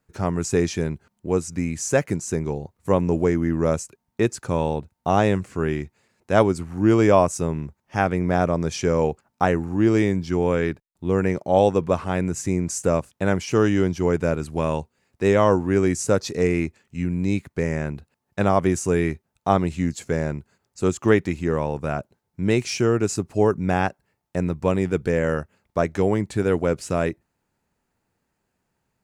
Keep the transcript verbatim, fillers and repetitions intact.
Conversation was the second single from The Way We Rust. It's called I Am Free. That was really awesome having Matt on the show. I really enjoyed learning all the behind the scenes stuff, and I'm sure you enjoyed that as well. They are really such a unique band, and obviously I'm a huge fan, so it's great to hear all of that. Make sure to support Matt and the Bunny the Bear by going to their website,